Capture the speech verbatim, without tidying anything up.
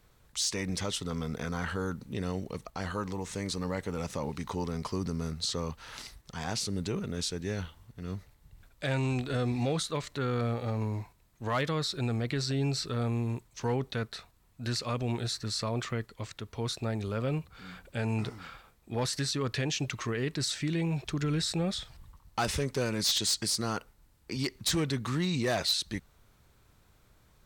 stayed in touch with them, and, and I heard, you know, I heard little things on the record that I thought would be cool to include them in. So I asked them to do it, and they said, yeah, you know. And um, most of the um, writers in the magazines um, wrote that this album is the soundtrack of the post nine eleven. And was this your intention to create this feeling to the listeners? I think that it's just, it's not, to a degree, yes, because